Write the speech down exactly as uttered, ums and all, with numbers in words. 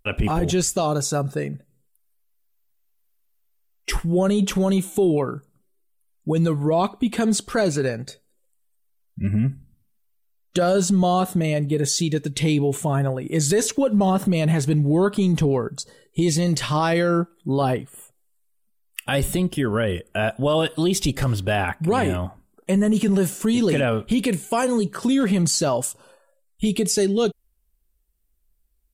of people. I just thought of something. twenty twenty-four, when The Rock becomes president, mm-hmm. does Mothman get a seat at the table finally? Is this what Mothman has been working towards his entire life? I think you're right. Uh, well, at least he comes back. Right. You know? And then he can live freely. He could, have, he could finally clear himself. He could say, look,